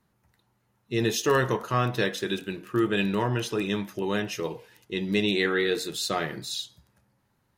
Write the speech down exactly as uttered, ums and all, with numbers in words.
In historical context, it has been proven enormously influential in many areas of science.